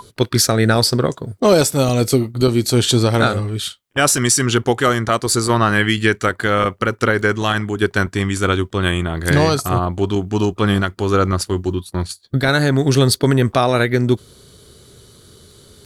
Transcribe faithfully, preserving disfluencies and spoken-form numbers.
podpísali na osem rokov. No jasné, ale to, kto ví, co ešte zahrajú, víš. Ja si myslím, že pokiaľ im táto sezóna nevyjde, tak pred trade deadline bude ten tým vyzerať úplne inak, hej. No, a budú, budú úplne inak pozerať na svoju budúcnosť. K Anaheimu už len spomeniem Paula Regendu,